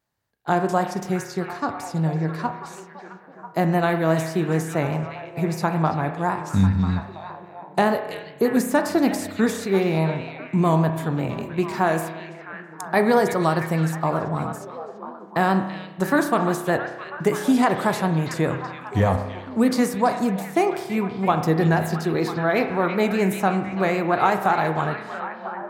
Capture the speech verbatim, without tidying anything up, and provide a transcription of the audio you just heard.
I would like to taste your cups, you know, your cups. And then I realized he was saying, he was talking about my breasts. Mm-hmm. And it, it was such an excruciating moment for me because I realized a lot of things all at once. And the first one was that, that he had a crush on me too. Yeah. Which is what you'd think you wanted in that situation, right? Or maybe in some way what I thought I wanted.